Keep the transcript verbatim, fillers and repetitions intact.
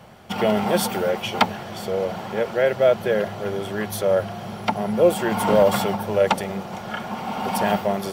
going this direction. So, yep, right about there where those roots are. Um, those roots were also collecting the tampons